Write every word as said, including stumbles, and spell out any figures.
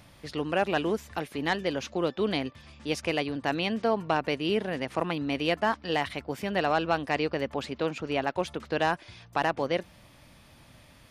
vislumbrar la luz al final del oscuro túnel, y es que el Ayuntamiento va a pedir de forma inmediata la ejecución del aval bancario que depositó en su día la constructora para poder